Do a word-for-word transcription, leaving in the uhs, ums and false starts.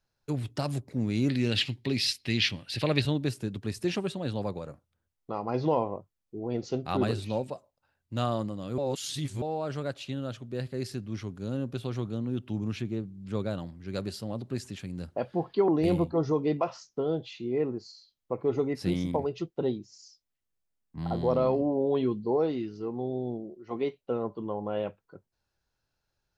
Eu tava com ele, acho que no PlayStation. Você fala a versão do P C do PlayStation ou a versão mais nova agora? Não, mais nova. O Ancient A mais Trilogy. nova. Não, não, não. Eu se vou a jogatina, acho que o B R K S Edu jogando e o pessoal jogando no YouTube. Não cheguei a jogar, não. Joguei a versão lá do PlayStation ainda. É porque eu lembro que Bem, eu joguei bastante eles, só que eu joguei sim. principalmente o três. Agora Hum. o um e o dois eu não joguei tanto não na época.